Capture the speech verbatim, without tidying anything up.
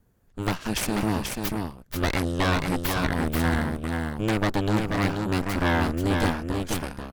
و حشرات و الله تعالی نود و نه غنیمت را نگه داشتند.